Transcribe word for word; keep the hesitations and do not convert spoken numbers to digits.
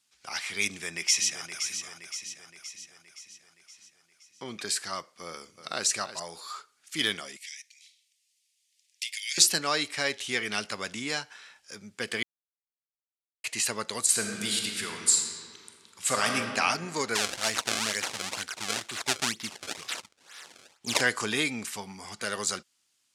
Ach, reden wir nächstes Jahr darüber. Und es gab, äh, es gab auch viele Neuigkeiten. Die größte Neuigkeit hier in Alta Badia äh, betrifft, ist aber trotzdem wichtig für uns. Vor einigen Tagen wurde der Preis bei einem Restaurant definitiv beschlossen. Unsere Kollegen vom Hotel Rosalba